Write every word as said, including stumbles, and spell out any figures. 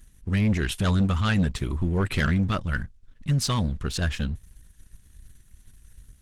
Rangers fell in behind the two who were carrying Butler in solemn procession.